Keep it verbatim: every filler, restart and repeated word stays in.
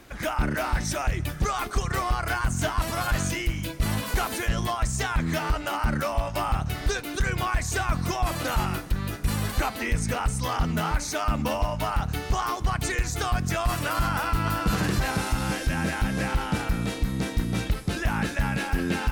Гаражай прокурора запроси, как жилося ганарова, ти тримайся годна, как не згасла наша мова, побачиш щоденно.